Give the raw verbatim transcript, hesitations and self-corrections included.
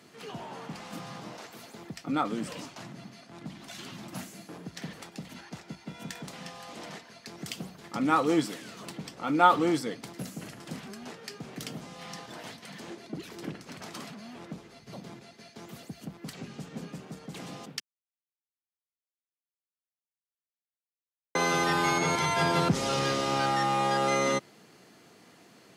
I'm not losing. I'm not losing. I'm not losing.